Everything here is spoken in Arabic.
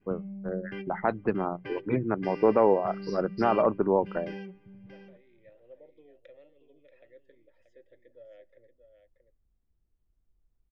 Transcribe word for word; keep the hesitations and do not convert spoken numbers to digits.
لحد ما واجهنا الموضوع ده وع- وعرفناه على أرض الواقع يعني. ده حقيقي. يعني انا برضو كمان من ضمن الحاجات اللي حسيتها كده كانت